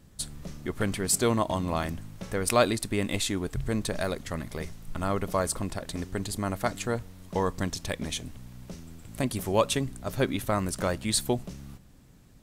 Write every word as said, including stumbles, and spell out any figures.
Your printer is still not online. There is likely to be an issue with the printer electronically, and I would advise contacting the printer's manufacturer or a printer technician. Thank you for watching. I hope you found this guide useful.